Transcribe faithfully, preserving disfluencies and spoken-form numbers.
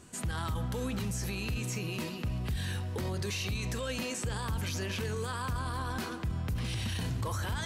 На обойнім світі у душі твоїй завжди жила кохання.